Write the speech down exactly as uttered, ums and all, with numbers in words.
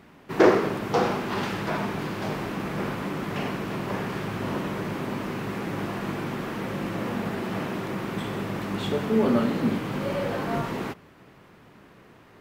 食は何に